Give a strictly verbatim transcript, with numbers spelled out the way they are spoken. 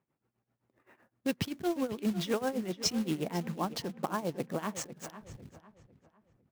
The people will enjoy the tea and want to buy the glasses.